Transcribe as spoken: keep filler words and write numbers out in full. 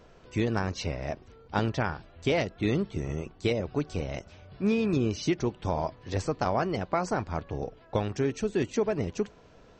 越南切安扎给短短给国给年年西竹头日是台湾的八三八度广州出最九八年就